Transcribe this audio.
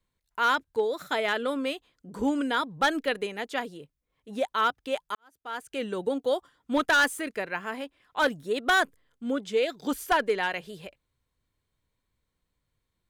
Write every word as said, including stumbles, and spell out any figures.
आपको ख़यालों में घूमना बंद कर देना चाहिए। ये आपके आस पास के लोगों को मुतासिर कर रहा है और ये बात मुझे गुस्सा दिला रही है।